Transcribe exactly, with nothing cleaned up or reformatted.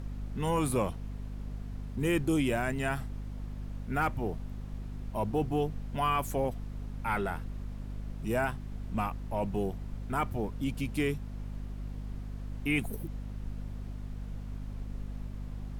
n'ụzọ na-edoghị anya napụ ọbụbụ nwaafọ ala ya ma ọ bụ napụ ikike ịkwụ